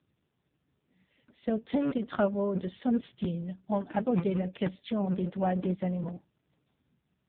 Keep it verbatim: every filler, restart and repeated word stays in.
Certains des travaux de Sunstein ont abordé la question des droits des animaux.